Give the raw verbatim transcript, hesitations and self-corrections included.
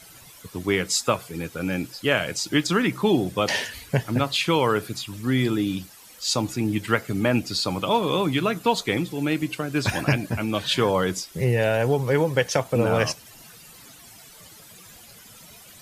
with the weird stuff in it. And then, yeah, it's it's really cool, but I'm not sure if it's really something you'd recommend to someone. Oh, oh, you like DOS games? Well, maybe try this one. I'm, I'm not sure. It's yeah, it won't, it won't be top of the no. list.